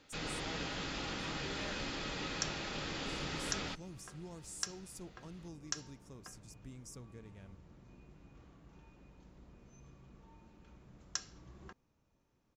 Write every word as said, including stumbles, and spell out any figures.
Close. You are so, so unbelievably close to just being so good again.